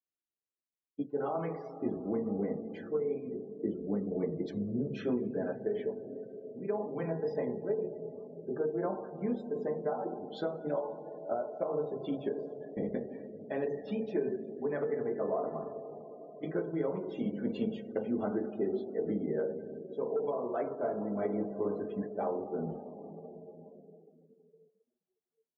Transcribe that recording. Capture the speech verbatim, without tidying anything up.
Economics is win-win. Trade is win-win. It's mutually beneficial. We don't win at the same rate because we don't produce the same value. So, you know, uh, some of us are teachers. And as teachers, we're never going to make a lot of money. Because we only teach, we teach a few hundred kids every year. So over a lifetime, we might influence a few thousand